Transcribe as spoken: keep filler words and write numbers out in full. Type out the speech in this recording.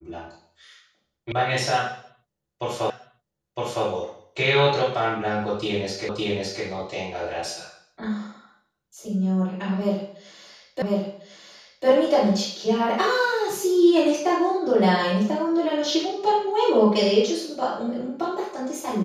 blanco. Vanessa, por favor, por favor, ¿qué otro pan blanco tienes que tienes que no tenga grasa? Ah, señor, a ver, a ver, permítame chequear. Ah, sí, en esta góndola, en esta góndola nos llegó un pan nuevo, que de hecho es un, pa- un- un pan bastante saludable.